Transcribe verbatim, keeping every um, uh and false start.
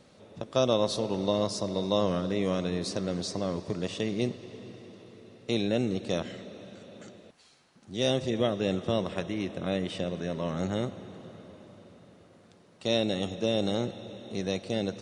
فقال رسول الله صلى الله عليه وآله وسلم اصنعوا كل شيء إلا النكاح. جاء في بعض ألفاظ حديث عائشة رضي الله عنها: كان إحدانا إذا كانت